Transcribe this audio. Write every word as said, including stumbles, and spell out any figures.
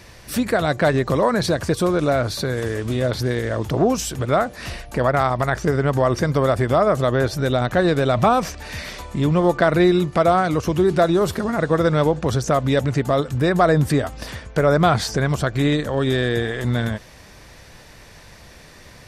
Fica la calle Colón, ese acceso de las eh, vías de autobús, ¿verdad? Que van a, van a acceder de nuevo al centro de la ciudad a través de la calle de la Paz, y un nuevo carril para los utilitarios que van a recorrer de nuevo pues esta vía principal de Valencia. Pero además tenemos aquí hoy eh, en...